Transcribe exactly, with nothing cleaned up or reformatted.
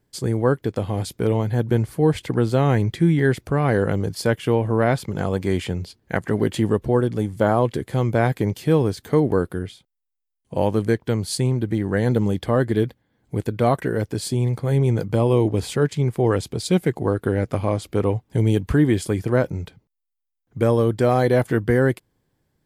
He worked at the hospital and had been forced to resign two years prior amid sexual harassment allegations, after which he reportedly vowed to come back and kill his co-workers. All the victims seemed to be randomly targeted, with the doctor at the scene claiming that Bello was searching for a specific worker at the hospital whom he had previously threatened. Bello died after Barrick